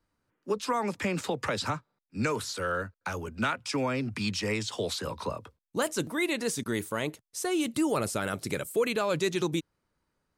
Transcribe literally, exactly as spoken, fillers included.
What's wrong with paying full price, huh? No, sir. I would not join B J's Wholesale Club. Let's agree to disagree, Frank. Say you do want to sign up to get a forty dollars digital B...